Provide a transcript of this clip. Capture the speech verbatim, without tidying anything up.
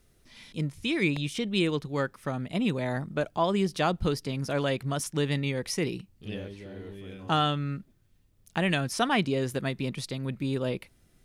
In theory, you should be able to work from anywhere, but all these job postings are like must live in New York City. Yeah, exactly. Yeah. Um, I don't know. Some ideas that might be interesting would be like